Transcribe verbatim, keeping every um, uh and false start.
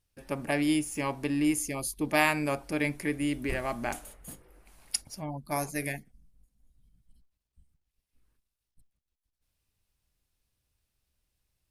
detto bravissimo, bellissimo, stupendo, attore incredibile, vabbè, sono cose che...